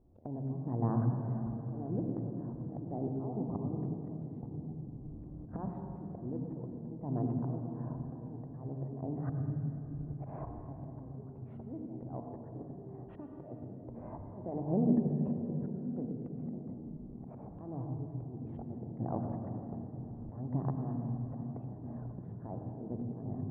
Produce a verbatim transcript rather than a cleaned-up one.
Kleiner Passalar, einer Mütze und an seinen Augenbrauen. Rasch zieht er Mütze und Hintermann aus und hängt alles an ein Haar. Als er versucht, die Schnürchen aufzuknüpfen, schafft er es nicht, weil seine Hände durch die Kette zu unbeweglich sind. Anna hilft ihm, die Schnürchen aufzuknüpfen. Danke, Anna, sagt er und streicht über die Wange.